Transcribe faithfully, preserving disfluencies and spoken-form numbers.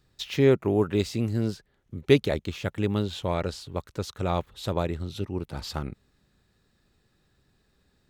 Race چھِ road racing ہٕنٛز بیٛکہِ اکہِ شکلہِ منٛز سوارَس وقتَس خٕلاف سوارِ ہٕنٛز ضروٗرت آسان۔